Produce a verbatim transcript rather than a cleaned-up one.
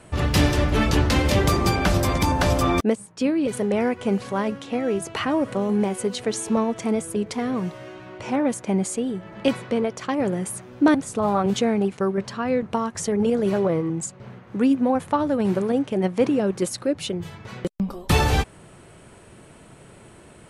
Mysterious American flag carries powerful message for small Tennessee town. Paris, Tennessee. It's been a tireless, months-long journey for retired boxer Neely Owens. Read more following the link in the video description.